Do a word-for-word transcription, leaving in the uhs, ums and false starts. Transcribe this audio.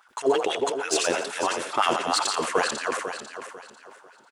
Collect all the last five pounds of friend, their friend, their friend, their friend.